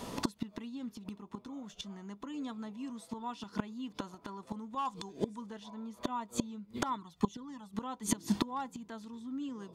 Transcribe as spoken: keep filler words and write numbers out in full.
Хто з підприємців Дніпропетровщини не прийняв на віру слова шахраїв та зателефонував до облдержадміністрації. Там розпочали розбиратися в ситуації та зрозуміли,